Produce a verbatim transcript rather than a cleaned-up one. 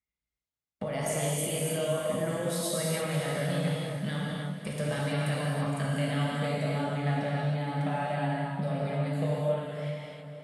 por así decirlo, luz, sueño, melatonina, ¿no? Que esto también está como bastante en auge, tomar melatonina para dormir mejor